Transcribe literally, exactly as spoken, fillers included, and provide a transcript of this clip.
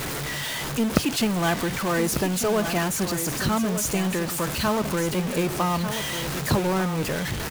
In teaching laboratories, benzoic acid is a common standard for calibrating a bomb calorimeter.